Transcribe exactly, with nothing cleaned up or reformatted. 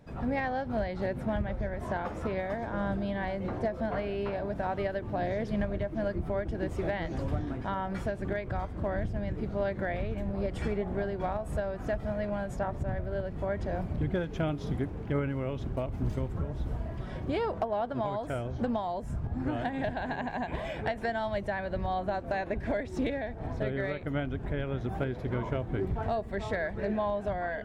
I mean, I love Malaysia. It's one of my favorite stops here. I mean, I definitely, with all the other players, you know, we're definitely looking forward to this event. Um, so it's a great golf course. I mean, the people are great, and we get treated really well. So it's definitely one of the stops that I really look forward to. Do you get a chance to get, go anywhere else apart from the golf course? Yeah, a lot of the, the malls. Hotels. The malls. Right. I spend all my time at the malls outside the course here. So They're you great. recommend that K L is a place to go shopping? Oh, for sure. The malls are